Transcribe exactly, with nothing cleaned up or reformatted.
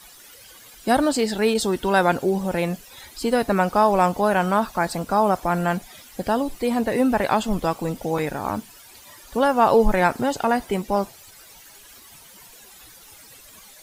Jarno siis riisui tulevan uhrin, sitoi tämän kaulaan koiran nahkaisen kaulapannan ja talutti häntä ympäri asuntoa kuin koiraa. Tulevaa uhria myös alettiin polt...